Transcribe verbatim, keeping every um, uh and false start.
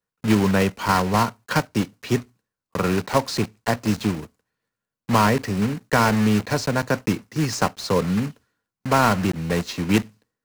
อยู่ในภาวะคติพิษหรือ toxic attitude หมายถึงการมีทัศนคติที่สับสนบ้าบิ่นในชีวิต